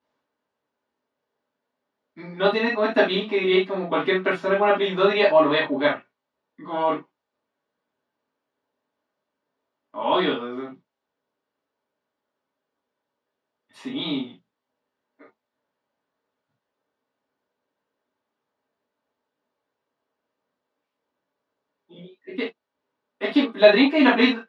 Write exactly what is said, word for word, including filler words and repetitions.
No tiene como esta pin que diríais como cualquier persona con una Play dos diría, oh, lo voy a jugar. Como... Obvio. Sí. Y es que, es que la trinca y la Play